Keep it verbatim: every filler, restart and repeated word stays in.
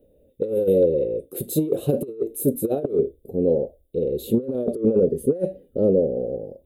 えー、朽ち果てつつあるこの、えー、しめ縄というものですね。あの